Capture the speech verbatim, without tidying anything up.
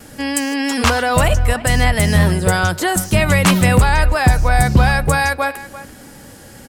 Mm, but I wake up and nothing's wrong. Just get ready for work, work, work, work, work, work.